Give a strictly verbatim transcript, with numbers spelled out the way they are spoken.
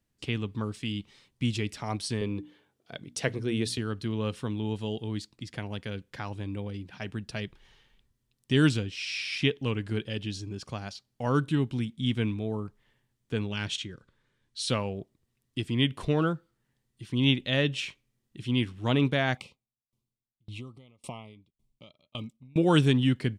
Caleb Murphy, B J Thompson. I mean, technically Yasir Abdullah from Louisville. Always, he's kind of like a Kyle Van Noy hybrid type. There's a shitload of good edges in this class, arguably even more than last year. So if you need corner, if you need edge, if you need running back, you're going to find uh, um, more than you could